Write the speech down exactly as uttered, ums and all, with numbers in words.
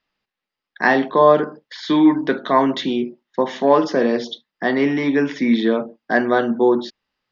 Alcor sued the county for false arrest and illegal seizure and won both.